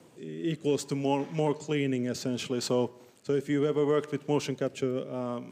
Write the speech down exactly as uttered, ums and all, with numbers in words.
equals to more, more cleaning, essentially. So, so if you've ever worked with motion capture, um,